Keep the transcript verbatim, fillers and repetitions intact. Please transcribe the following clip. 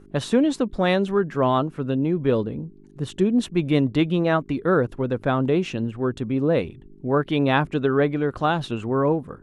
As soon as the plans were drawn for the new building, the students began digging out the earth where the foundations were to be laid, working after the regular classes were over.